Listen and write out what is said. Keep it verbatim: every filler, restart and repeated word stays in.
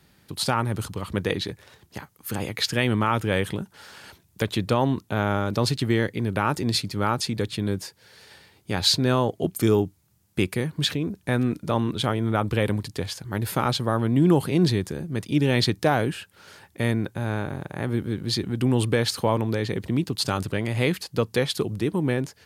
tot staan hebben gebracht met deze ja, vrij extreme maatregelen. Dat je dan, uh, dan zit je weer inderdaad in de situatie dat je het ja, snel op wil pikken misschien. En dan zou je inderdaad breder moeten testen. Maar in de fase waar we nu nog in zitten, met iedereen zit thuis en uh, we, we, we doen ons best gewoon om deze epidemie tot staan te brengen, heeft dat testen op dit moment